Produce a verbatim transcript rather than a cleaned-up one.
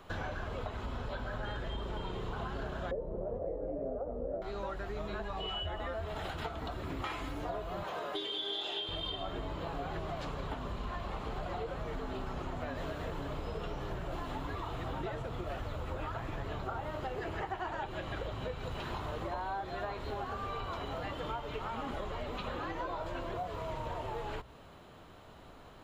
ये ऑर्डर ही नहीं हुआ। यार मेरा एक फोटो